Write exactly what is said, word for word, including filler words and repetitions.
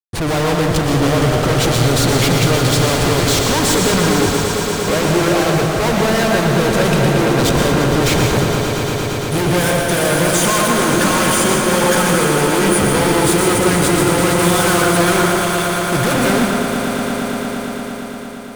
For Wyoming to be one of the coaches association joins us now for an exclusive interview right here on the program, and uh, thank you for doing this program. Appreciate it. You bet. Uh, let's talk about college football, kind of a relief of all those other things that are going on out there. The good news